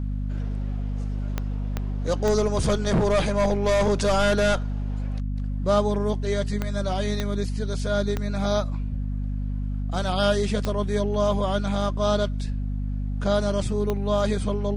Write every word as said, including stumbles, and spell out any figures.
يقول المصنف رحمه الله تعالى: باب الرقية من العين والاستغسال منها. عن عائشة رضي الله عنها قالت: كان رسول الله صلى الله